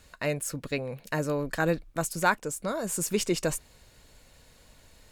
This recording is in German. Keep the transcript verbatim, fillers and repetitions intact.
einzubringen. Also gerade, was du sagtest, ne? Es ist wichtig, dass